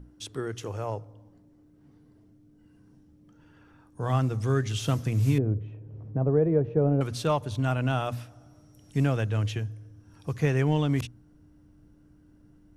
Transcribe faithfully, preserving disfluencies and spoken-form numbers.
spiritual help. We're on the verge of something huge. Now, the radio show in and of itself is not enough. You know that, don't you? Okay, they won't let me